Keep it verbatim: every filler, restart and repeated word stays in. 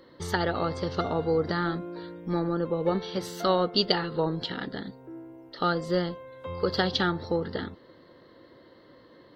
سر عاطفه آوردم، مامان و بابام حسابی دعوام کردن. تازه کتکم خوردم.